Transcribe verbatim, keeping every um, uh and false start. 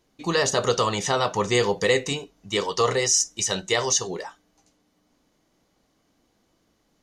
La película está protagonizada por Diego Peretti, Diego Torres y Santiago Segura.